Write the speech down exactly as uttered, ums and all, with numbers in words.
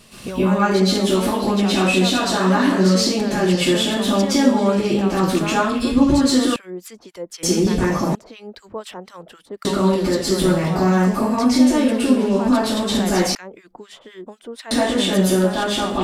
由花莲县卓峰国民小学校长蓝海罗信带领学生从建模列印到组装，一步步制作属于自己的简易版空琴，突破传统组织工艺的制作难关。口簧琴在原住民文化中承载情感与故事，从竹材的选择到效果。